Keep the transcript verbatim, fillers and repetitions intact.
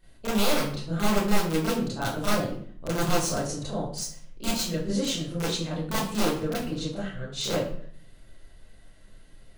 In the end, the hundred men were ringed about the valley, on the hull sides and tops, each in a position from which he had a good view of the wreckage of the Hand's ship.